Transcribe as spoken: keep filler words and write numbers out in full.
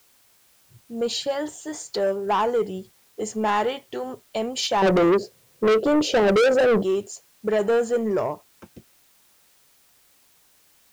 Michelle's sister Valerie is married to M. Shadows, making Shadows and Gates brothers-in-law.